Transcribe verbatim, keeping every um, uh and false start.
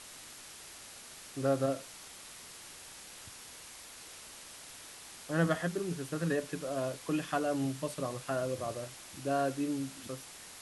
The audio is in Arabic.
ده ده انا بحب المسلسلات اللي هي بتبقى كل حلقة منفصلة عن الحلقة اللي بعدها. ده دي المسلسل